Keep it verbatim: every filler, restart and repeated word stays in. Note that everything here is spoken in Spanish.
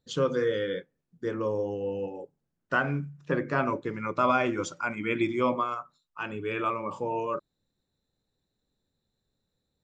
hecho de, de lo tan cercano que me notaba a ellos a nivel idioma, a nivel a lo mejor